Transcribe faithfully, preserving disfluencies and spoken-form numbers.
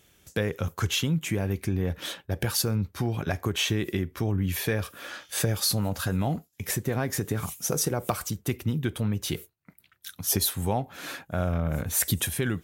coaching, tu es avec les, la personne pour la coacher et pour lui faire faire son entraînement, et cetera, et cetera. Ça, c'est la partie technique de ton métier. C'est souvent euh, ce qui te fait le